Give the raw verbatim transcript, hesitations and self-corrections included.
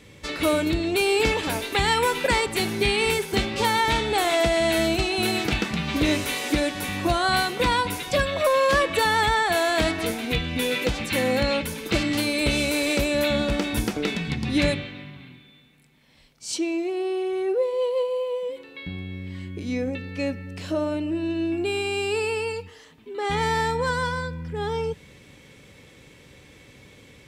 คนนี้หากแม้ว่าใครจะดีสักแค่ไหนหยุดหยุดความรักทั้งหัวใจจะหยุดอยู่กับเธอคนเดียวหยุดชีวิตหยุดกับคนนี้แม้ว่าใคร